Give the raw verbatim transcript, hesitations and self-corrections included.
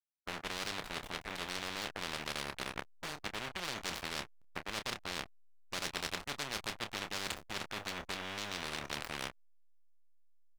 comprobaremos la función de bien o mal en el laboratorio. Comprobar la intensidad. Por una parte, para que los objetos de efecto tienen que haber cierto mínimo de intensidad.